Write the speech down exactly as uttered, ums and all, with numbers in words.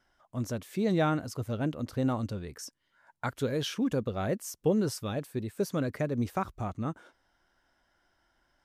und seit vielen Jahren als Referent und Trainer unterwegs. Aktuell schult er bereits bundesweit für die Fissmann Academy Fachpartner